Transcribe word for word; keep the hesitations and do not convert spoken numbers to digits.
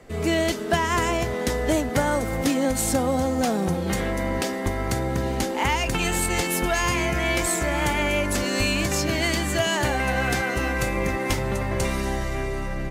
Goodbye, they both feel so alone. I guess it's why they say to each his own.